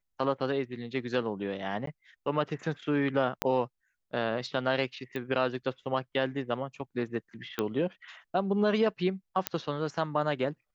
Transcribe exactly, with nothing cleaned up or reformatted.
Salatada ezilince güzel oluyor yani. Domatesin suyuyla o e, işte nar ekşisi birazcık da sumak geldiği zaman çok lezzetli bir şey oluyor. Ben bunları yapayım. Hafta sonu da sen bana gel.